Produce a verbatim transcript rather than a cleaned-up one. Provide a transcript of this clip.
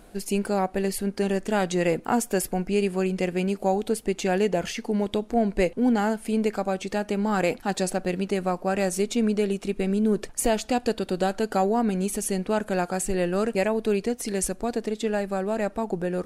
Susțin că apele sunt în retragere. Astăzi, pompierii vor interveni cu autospeciale, dar și cu motopompe, una fiind de capacitate mare. Aceasta permite evacuarea zece mii de litri pe minut. Se așteaptă totodată ca oamenii să se întoarcă la casele lor, iar autoritățile să poată trece la evaluarea pagubelor